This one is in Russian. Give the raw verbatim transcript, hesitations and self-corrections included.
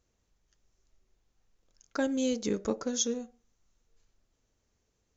комедию покажи